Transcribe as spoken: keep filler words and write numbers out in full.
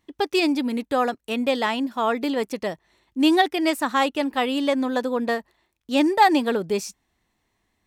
മുപ്പത്തിയഞ്ച് മിനിറ്റോളം എൻറെ ലൈൻ ഹോൾഡിൽ വച്ചിട്ട് നിങ്ങൾക്ക് എന്നെ സഹായിക്കാൻ കഴിയില്ലെന്നുള്ളതുകൊണ്ട് എന്താ നിങ്ങൾ ഉദ്ദേശി